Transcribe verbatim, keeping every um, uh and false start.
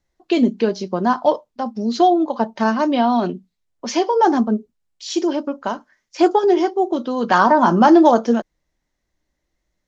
게 느껴지거나, 어, 나 무서운 것 같아 하면, 어, 세 번만 한번 시도해볼까? 세 번을 해보고도 나랑 안 맞는 것 같으면